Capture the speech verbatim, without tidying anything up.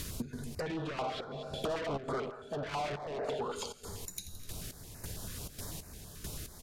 Eddie Jobson, Walt Euchre, and Alan Holdsworth.